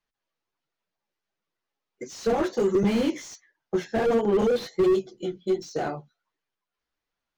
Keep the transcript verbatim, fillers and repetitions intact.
It sort of makes a fellow lose faith in himself.